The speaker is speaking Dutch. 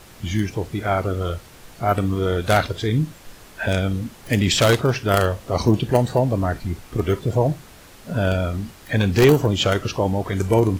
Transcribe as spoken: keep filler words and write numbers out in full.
Die zuurstof die ademen, ademen we dagelijks in. Um, en die suikers, daar, daar groeit de plant van, daar maakt hij producten van. Um, en een deel van die suikers komen ook in de bodem